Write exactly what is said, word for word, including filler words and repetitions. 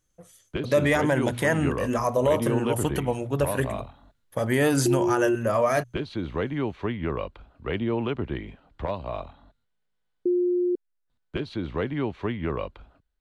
This وده is بيعمل Radio Free مكان Europe, العضلات Radio اللي المفروض تبقى Liberty, موجودة في رجله، Praha. فبيزنق على الأوعاد. This is Radio Free Europe, Radio Liberty, Praha. This is Radio Free Europe.